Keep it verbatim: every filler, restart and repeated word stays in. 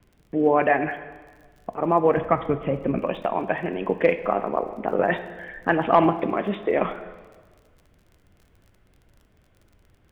vuoden, varmaan vuodesta kaksituhattaseitsemäntoista on tehnyt niin kuin keikkaa tavallaan tälleen ns. Ammattimaisesti jo.